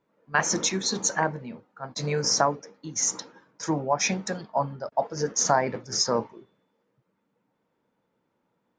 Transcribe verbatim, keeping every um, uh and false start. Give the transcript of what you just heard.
Massachusetts Avenue continues southeast through Washington on the opposite side of the circle.